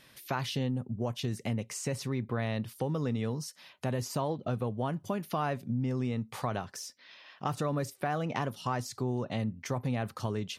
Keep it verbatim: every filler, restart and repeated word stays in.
fashion, watches, and accessory brand for millennials that has sold over one point five million products. After almost failing out of high school and dropping out of college,